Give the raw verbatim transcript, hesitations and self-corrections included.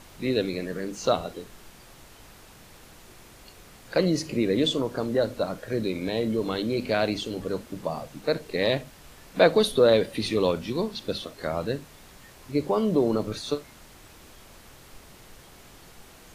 ditemi che ne pensate. Cagli scrive: io sono cambiata, credo in meglio, ma i miei cari sono preoccupati. Perché? Beh, questo è fisiologico, spesso accade, perché quando una persona